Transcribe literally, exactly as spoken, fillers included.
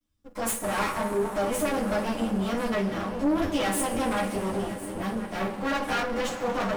ಅದಕ್ಕೋಸ್ಕರ ಅವರು ಪರಿಸರದ ಬಗ್ಗೆ ಈ ನಿಯಮಗಳನ್ನ ಪೂರ್ತಿ ಅಸಡ್ಡೆ ಮಾಡ್ತಿರೋದು ನನ್ ತಡ್ಕೊಳಕ್ಕಾಗದಷ್ಟು ಕೋಪ